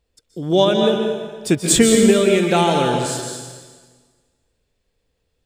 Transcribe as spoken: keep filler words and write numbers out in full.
one to two million dollars